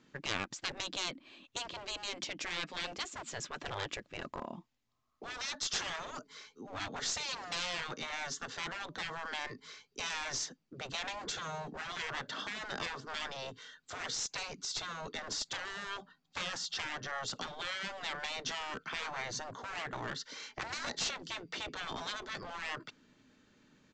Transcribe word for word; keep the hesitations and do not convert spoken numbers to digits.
gaps that make it inconvenient to drive long distances with an electric vehicle. Well, that's true. What we're seeing now is the federal government is beginning to roll out a ton of money for states to install fast chargers along their major highways and corridors. And that should give people a little bit more